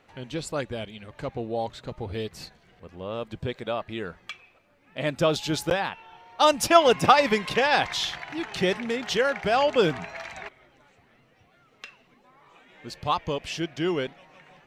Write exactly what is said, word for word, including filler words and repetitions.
And just like that, you know, a couple walks, couple hits. Would love to pick it up here. And does just that. Until a diving catch. You kidding me? Jared Belbin. This pop-up should do it.